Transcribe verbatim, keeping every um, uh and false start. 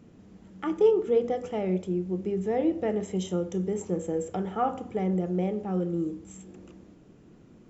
I think greater clarity would be very beneficial to businesses on how to plan their manpower needs